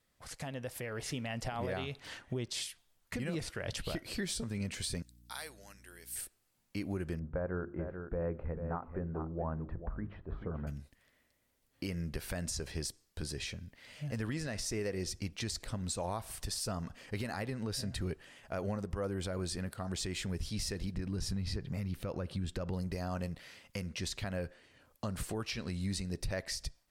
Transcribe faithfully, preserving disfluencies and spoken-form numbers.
with kind of the Pharisee mentality, yeah. which could you know, be a stretch. But here's something interesting. I wonder if it would have been better if Begg had not been the one to preach the sermon in defense of his position. Yeah. And the reason I say that is it just comes off to some, again, I didn't listen yeah. to it. Uh, one of the brothers I was in a conversation with, he said he did listen. He said, man, he felt like he was doubling down and, and just kind of unfortunately using the text